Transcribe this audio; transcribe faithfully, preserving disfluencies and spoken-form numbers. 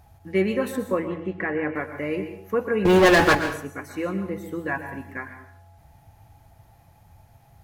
Debido a su política de apartheid, fue prohibida la participación de Sudáfrica.